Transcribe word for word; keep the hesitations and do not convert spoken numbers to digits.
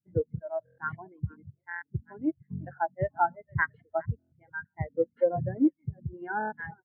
دکترا رو زمان انگلیسی تحصیل کنید، به خاطر تازه تحقیقاتی که مقطع دکترا دارید نیاز